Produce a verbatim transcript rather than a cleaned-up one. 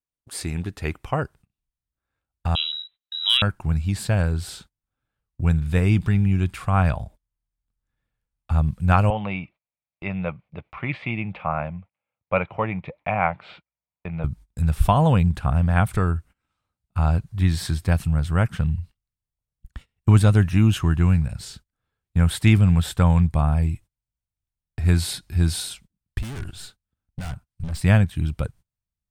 seem to take part. Uh, Mark, when he says, when they bring you to trial, um, not only in the, the preceding time, but according to Acts, in the in the following time after uh, Jesus' death and resurrection, it was other Jews who were doing this. You know, Stephen was stoned by his his peers, not Messianic Jews, but